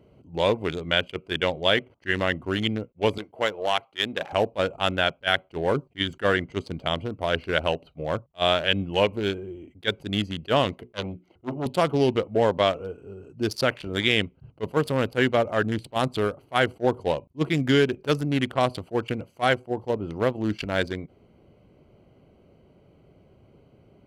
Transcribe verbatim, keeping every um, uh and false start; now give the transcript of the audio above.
Love was a matchup they don't like. Draymond Green wasn't quite locked in to help on that back door. He was guarding Tristan Thompson. Probably should have helped more. Uh, and Love uh, gets an easy dunk. And we'll talk a little bit more about uh, this section of the game. But first, I want to tell you about our new sponsor, five four Club. Looking good. Doesn't need to cost a fortune. five four Club is revolutionizing